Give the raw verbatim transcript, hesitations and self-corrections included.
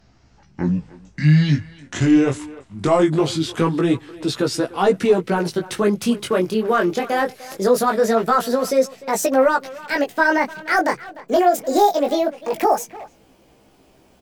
An E K F Diagnostics Company discuss their I P O plans for twenty twenty-one. Check it out. There's also articles on Vast Resources, uh, Sigma Rock, Amit Pharma, Alba, Minerals, Year in Review, and of course,